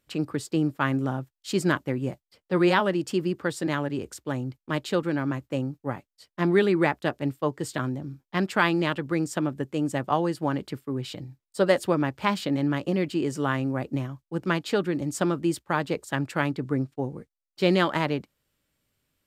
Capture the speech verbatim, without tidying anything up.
watching Christine find love. She's not there yet. The reality T V personality explained, my children are my thing, right? I'm really wrapped up and focused on them. I'm trying now to bring some of the things I've always wanted to fruition. So that's where my passion and my energy is lying right now, with my children and some of these projects I'm trying to bring forward. Janelle added,